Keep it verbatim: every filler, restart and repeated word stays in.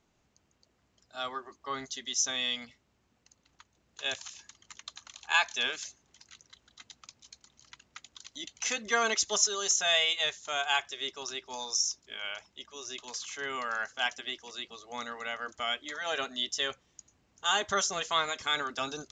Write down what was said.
uh, we're going to be saying if active. You could go and explicitly say if uh, active equals equals uh, equals equals true, or if active equals equals one or whatever, but you really don't need to. I personally find that kind of redundant,